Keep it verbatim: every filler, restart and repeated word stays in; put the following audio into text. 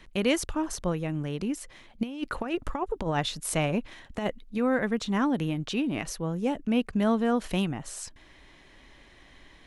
It is possible, young ladies, nay, quite probable, I should say, that your originality and genius will yet make Millville famous.